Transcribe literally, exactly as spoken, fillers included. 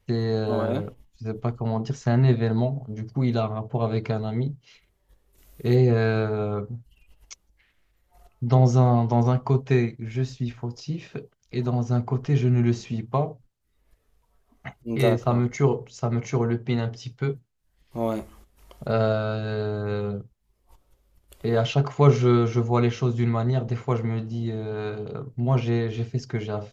C'est, euh, Ouais. je sais pas comment dire, c'est un événement. Du coup, il a un rapport avec un ami. Et euh, dans un, dans un côté, je suis fautif et dans un côté, je ne le suis pas. Et ça D'accord. me tue, ça me tue le pin un petit peu. Ouais. Euh, et à chaque fois, je, je vois les choses d'une manière. Des fois, je me dis, euh, moi, j'ai, j'ai fait ce que j'ai à